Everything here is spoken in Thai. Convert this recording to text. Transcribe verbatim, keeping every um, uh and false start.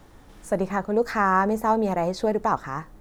สวัสดีค่ะคุณลูกค้าไม่ทราบมีอะไรให้ช่วยหรือเปล่าคะ